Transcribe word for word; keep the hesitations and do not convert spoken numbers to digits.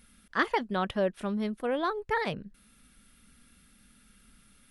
I have not heard from him for a long time.